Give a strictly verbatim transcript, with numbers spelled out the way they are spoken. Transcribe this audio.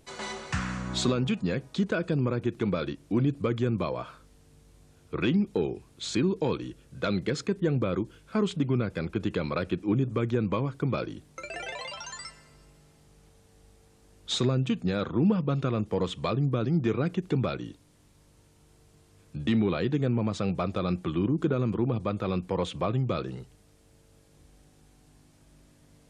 Selanjutnya, kita akan merakit kembali unit bagian bawah. Ring O, seal oli, dan gasket yang baru harus digunakan ketika merakit unit bagian bawah kembali. Selanjutnya, rumah bantalan poros baling-baling dirakit kembali. Dimulai dengan memasang bantalan peluru ke dalam rumah bantalan poros baling-baling.